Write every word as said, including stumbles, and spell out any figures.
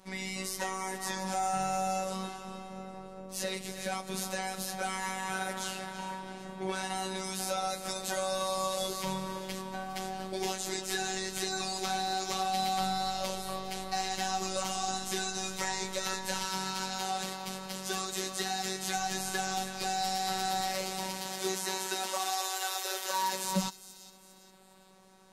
Me start to hold, take a couple steps back when I lose all control. Watch me turn into a werewolf, and I will hunt till the break of dawn. Don't you dare try to stop me, this is the horn of the black swan.